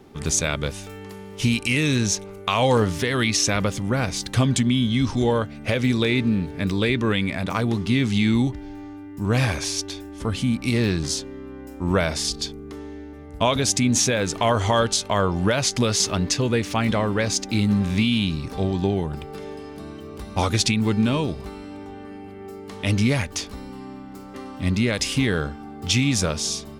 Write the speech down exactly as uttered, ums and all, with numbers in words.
of the Sabbath. He is our very Sabbath rest. Come to me, you who are heavy laden and laboring, and I will give you rest, for he is rest. Augustine says, our hearts are restless until they find our rest in thee, O Lord. Augustine would know. And yet, and yet here, Jesus